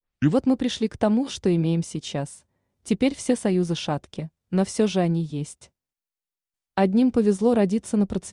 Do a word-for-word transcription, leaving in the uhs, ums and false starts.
Вот мы пришли к тому, что имеем сейчас. Теперь все союзы шатки, но все же они есть. Одним повезло родиться на процветающем